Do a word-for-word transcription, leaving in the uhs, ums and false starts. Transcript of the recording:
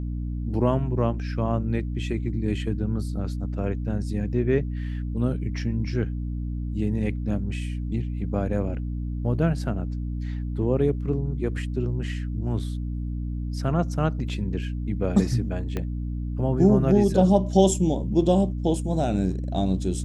buram buram şu an net bir şekilde yaşadığımız aslında tarihten ziyade ve buna üçüncü yeni eklenmiş bir ibare var. Modern sanat. Duvara yapırılmış, yapıştırılmış muz. Sanat sanat içindir ibaresi bence. Ama bir Bu Mona bu Lisa. daha postmo bu daha postmodern anlatıyorsun.